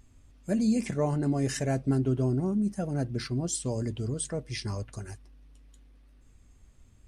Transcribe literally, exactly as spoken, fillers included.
ولی یک راهنمای خردمند و دانا میتواند به شما سوال درست را پیشنهاد کند.